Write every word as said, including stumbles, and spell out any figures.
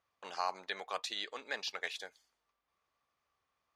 und haben Demokratie und Menschenrechte.